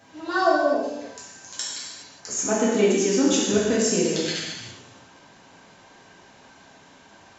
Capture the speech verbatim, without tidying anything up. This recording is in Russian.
Сваты третий сезон, четвертая серия.